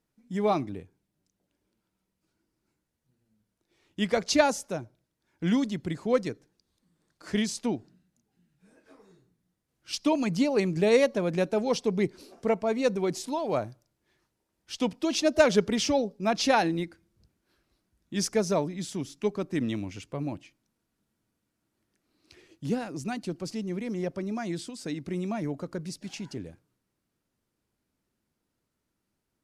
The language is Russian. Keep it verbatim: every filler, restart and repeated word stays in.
Евангелие. И как часто люди приходят к Христу. Что мы делаем для этого, для того, чтобы проповедовать Слово, чтобы точно так же пришел начальник и сказал: Иисус, только ты мне можешь помочь. Я, знаете, вот в последнее время я понимаю Иисуса и принимаю его как обеспечителя.